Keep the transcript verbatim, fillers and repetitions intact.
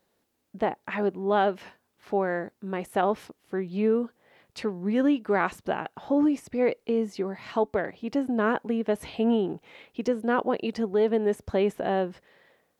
that I would love for myself, for you, to really grasp that Holy Spirit is your helper. He does not leave us hanging. He does not want you to live in this place of